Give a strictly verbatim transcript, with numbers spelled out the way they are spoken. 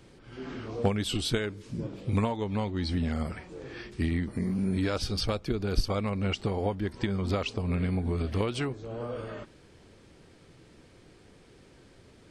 Oni su se mnogo, mnogo izvinjavali. I ja sam shvatio da je stvarno nešto objektivno zašto oni ne mogu da dođu.